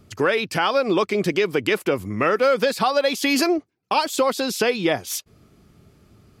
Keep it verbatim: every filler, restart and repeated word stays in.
Grey Talon looking to give the gift of murder this holiday season? Our sources say yes.